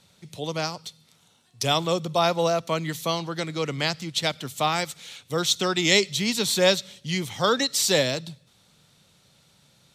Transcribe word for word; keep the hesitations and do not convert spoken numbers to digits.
You pull them out. Download the Bible app on your phone. We're going to go to Matthew chapter five, verse thirty-eight. Jesus says, you've heard it said,